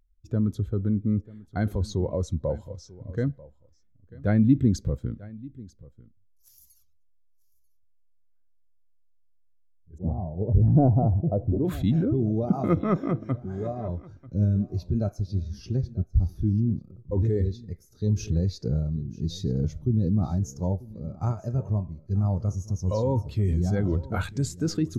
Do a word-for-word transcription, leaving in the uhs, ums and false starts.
damit zu verbinden, einfach so aus dem Bauch raus. Okay? Dein Lieblingsparfüm. Wow. Hast du so viele? Wow. Wow. Ähm, ich bin tatsächlich schlecht mit Parfüm. Okay. Wirklich extrem schlecht. Ähm, ich äh, sprühe mir immer eins drauf. Äh, ah, Abercrombie. Genau, das ist das, was ich Okay, ja, sehr gut. Ach, das, das riecht so